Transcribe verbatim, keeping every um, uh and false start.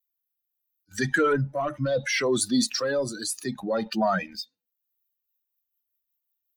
The current park map shows these trails as thick white lines.